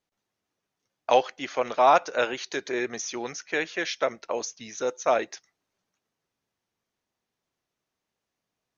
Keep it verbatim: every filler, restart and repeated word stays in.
Auch die von Rath errichtete Missionskirche stammt aus dieser Zeit.